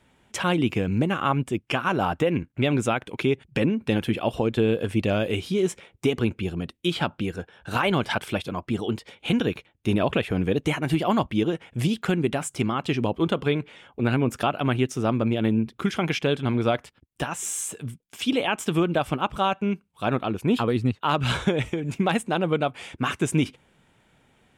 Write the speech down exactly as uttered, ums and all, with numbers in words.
teilige Männerabend-Gala, denn wir haben gesagt, okay, Ben, der natürlich auch heute wieder hier ist, der bringt Biere mit. Ich habe Biere. Reinhold hat vielleicht auch noch Biere und Hendrik, den ihr auch gleich hören werdet, der hat natürlich auch noch Biere. Wie können wir das thematisch überhaupt unterbringen? Und dann haben wir uns gerade einmal hier zusammen bei mir an den Kühlschrank gestellt und haben gesagt, dass viele Ärzte würden davon abraten, Reinhold alles nicht. Aber ich nicht. Aber die meisten anderen würden ab, macht es nicht.